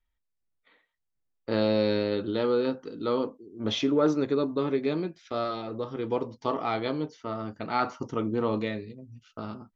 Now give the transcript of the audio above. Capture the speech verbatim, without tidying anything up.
آه، اللعبة ديت لو بشيل وزن كده بظهري جامد، فظهري برضه طرقع جامد، فكان قاعد فترة كبيرة وجعني يعني.